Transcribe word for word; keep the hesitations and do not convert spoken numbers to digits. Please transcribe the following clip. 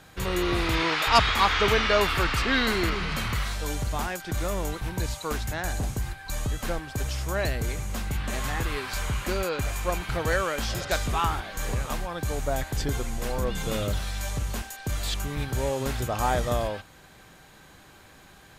Move up off the window for two. So five to go in this first half. Here comes the tray, and that is good from Carrera. She's got five. Yeah, I want to go back to the more of the screen roll into the high-low.